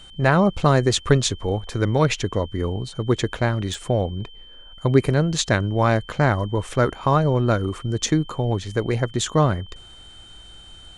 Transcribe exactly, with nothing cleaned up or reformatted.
Now apply this principle to the moisture globules of which a cloud is formed, and we can understand why a cloud will float high or low from the two causes that we have described.